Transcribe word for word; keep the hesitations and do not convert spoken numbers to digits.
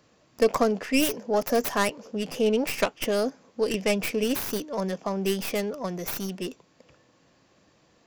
The concrete, watertight, retaining structure would eventually sit on a foundation on the seabed.